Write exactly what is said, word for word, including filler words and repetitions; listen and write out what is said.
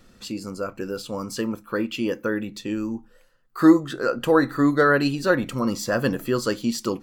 seasons after this one. Same with Krejci at thirty-two. Krug, uh, Torrey Krug already, he's already twenty-seven. It feels like he's still